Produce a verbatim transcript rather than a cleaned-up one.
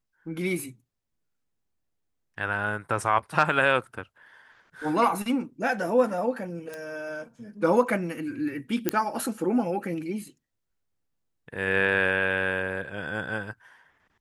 انجليزي. انا انت صعبتها عليا اكتر. والله العظيم لا، ده هو ده هو كان آه، ده هو كان ال- البيك بتاعه اصلا في روما، وهو كان انجليزي. آه... آه... آه. آه.